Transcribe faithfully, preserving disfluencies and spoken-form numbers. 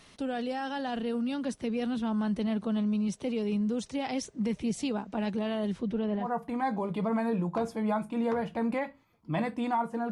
Aliaga, la reunión que este viernes va a mantener con el Ministerio de Industria es decisiva para aclarar el futuro de la... और अब team है goalkeeper मैंने Lucas फेबियांस्की लिया West Ham के, मैंने तीन Arsenal